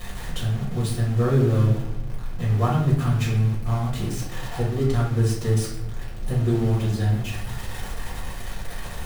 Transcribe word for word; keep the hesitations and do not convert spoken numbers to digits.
was then very low, and one of the conjuring artists had lit up this disc and the water's edge.